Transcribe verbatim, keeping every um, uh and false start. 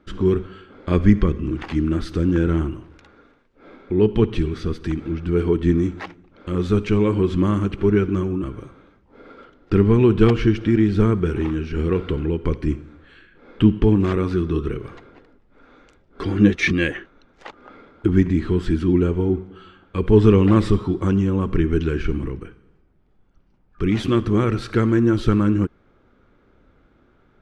skôr a vypadnúť, kým nastane ráno. Lopotil sa s tým už dve hodiny a začala ho zmáhať poriadna únava. Trvalo ďalšie štyri zábery, než hrotom lopaty tupo narazil do dreva. Konečne! Vydýchol si s úľavou a pozrel na sochu anjela pri vedľajšom hrobe. Prísna tvár z kameňa sa na ňo